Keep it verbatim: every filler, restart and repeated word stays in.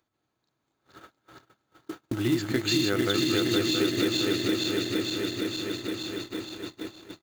Близко к сердцу.